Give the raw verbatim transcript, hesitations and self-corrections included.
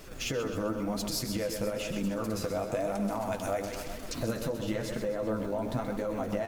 Sheriff Verdon wants to suggest that I should be nervous about that. I'm not. I, as I told you yesterday, I learned a long time ago, my dad